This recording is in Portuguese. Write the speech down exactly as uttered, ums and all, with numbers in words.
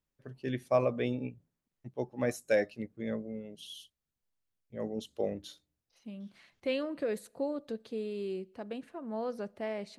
porque ele fala bem um pouco mais técnico em alguns, em alguns pontos. Sim. Tem um que eu escuto que tá bem famoso até,